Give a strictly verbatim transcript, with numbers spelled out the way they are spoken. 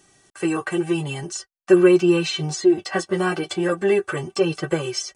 For your convenience, the radiation suit has been added to your blueprint database.